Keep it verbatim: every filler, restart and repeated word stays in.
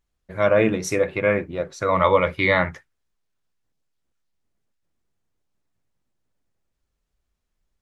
Dejar ahí, la hiciera girar y ya que se haga una bola gigante.